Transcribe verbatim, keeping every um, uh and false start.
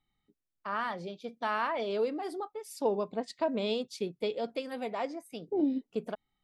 Ah, a gente tá, eu e mais uma pessoa, praticamente. Tem- Eu tenho, na verdade, assim, Hum. que